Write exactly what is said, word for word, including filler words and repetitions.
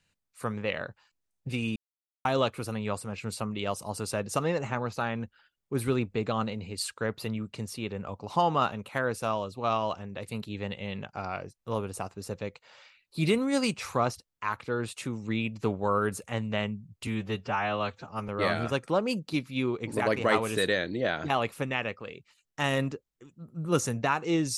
from there. The dialect was something you also mentioned, somebody else also said, something that Hammerstein was really big on in his scripts, and you can see it in Oklahoma and Carousel as well, and I think even in uh, a little bit of South Pacific. He didn't really trust actors to read the words and then do the dialect on their yeah. own. He's like, let me give you exactly like how it is. It in, yeah. Yeah, like phonetically. And listen, that is